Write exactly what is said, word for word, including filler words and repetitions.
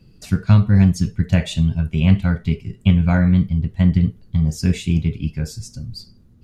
for comprehensive protection of the Antarctic environment, independent and associated ecosystems.